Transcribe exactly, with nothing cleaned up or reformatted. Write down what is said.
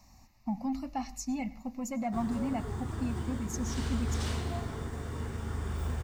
En contrepartie, elle proposait d'abandonner la propriété des sociétés d'exploitation.